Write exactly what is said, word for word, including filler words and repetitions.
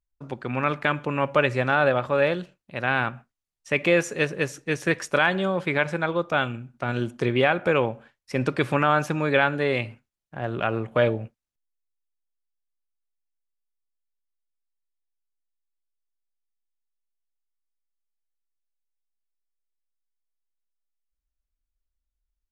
Pokémon al campo no aparecía nada debajo de él. Era, sé que es, es, es, es extraño fijarse en algo tan, tan trivial, pero siento que fue un avance muy grande al, al juego.